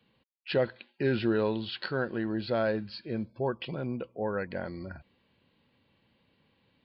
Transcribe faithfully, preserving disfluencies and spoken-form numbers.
Chuck Israels currently resides in Portland, Oregon.